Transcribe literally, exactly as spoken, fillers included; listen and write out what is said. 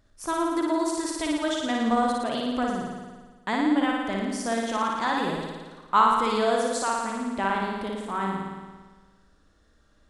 Some of the most distinguished members were in prison, and one of them, Sir John Eliot, after years of suffering, died in confinement.